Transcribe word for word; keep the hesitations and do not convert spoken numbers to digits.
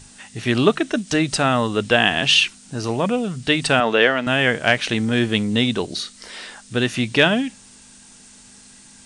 If you look at the detail of the dash, there's a lot of detail there, and they are actually moving needles. But if you go